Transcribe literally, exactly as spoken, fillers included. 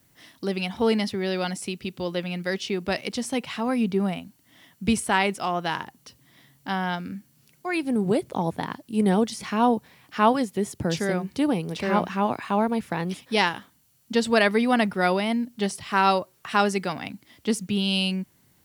living in holiness. We really want to see people living in virtue. But it's just like, how are you doing besides all that? Um, or even with all that, you know, just how how is this person true. doing? Like, true. how how how are my friends? Yeah. Just whatever you want to grow in, just how how is it going? Just being